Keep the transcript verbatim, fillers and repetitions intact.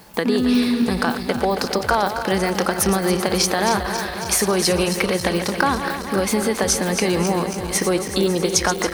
たり、なんかレポートとかプレゼントがつまずいたりしたらすごい助言くれたりとか、すごい先生たちとの距離もすごいいい意味で近く